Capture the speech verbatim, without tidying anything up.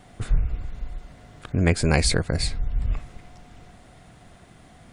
It makes a nice surface.